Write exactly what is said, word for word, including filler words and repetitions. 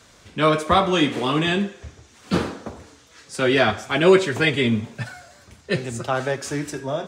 No, it's probably blown in. So yeah, I know what you're thinking. Thinking Tyvek seats at lunch?